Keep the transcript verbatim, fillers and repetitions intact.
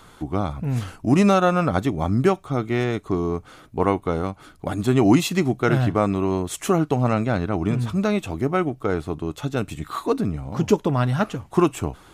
가 음. 우리나라는 아직 완벽하게 그 뭐랄까요 완전히 오이시디 국가를 네. 기반으로 수출 활동하는 게 아니라 우리는 음. 상당히 저개발 국가에서도 차지하는 비중이 크거든요. 그쪽도 많이 하죠. 그렇죠.